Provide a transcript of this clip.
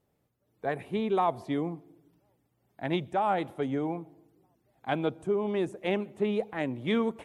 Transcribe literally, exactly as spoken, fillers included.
that he loves you and he died for you, and the tomb is empty and you